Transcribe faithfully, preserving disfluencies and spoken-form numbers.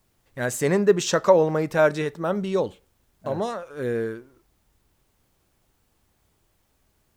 Yani senin de bir şaka olmayı tercih etmen bir yol. Evet. Ama e,